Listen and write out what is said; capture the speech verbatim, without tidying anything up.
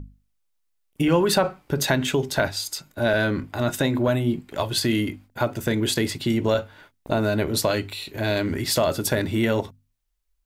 he always had potential, Test. Um, and I think when he obviously had the thing with Stacy Keibler, and then it was like um, he started to turn heel,